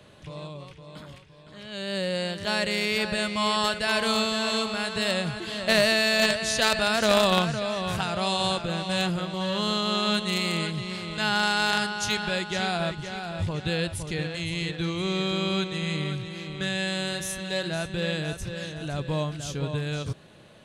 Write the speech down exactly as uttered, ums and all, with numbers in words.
غریب مادر اومده امشب رو خراب مهمونی، من چی بگم خودت که میدونی، مثل لبت لبام شده